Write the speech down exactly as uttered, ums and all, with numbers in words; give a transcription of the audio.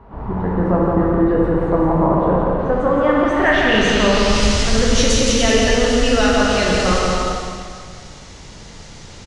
Takie zamknięte dziecię w samochodzie. Zadzwoniłam po straż miejską. A gdyby się śmiali, to nie zbiła okienko.